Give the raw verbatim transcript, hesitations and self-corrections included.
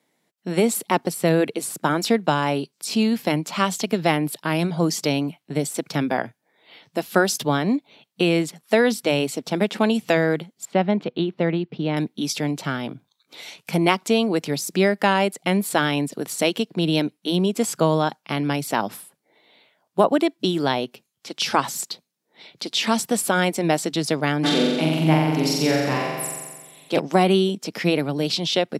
This episode is sponsored by two fantastic events I am hosting this September. The first one is Thursday, September twenty-third, seven to eight thirty p.m. Eastern Time. Connecting with your spirit guides and signs with psychic medium Amy Descola and myself. What would it be like to trust? To trust the signs and messages around you and connect with your spirit guides. Get ready to create a relationship with